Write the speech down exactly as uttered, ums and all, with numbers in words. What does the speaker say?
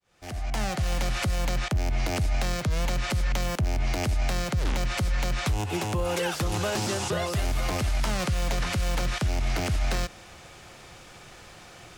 Y por eso me siento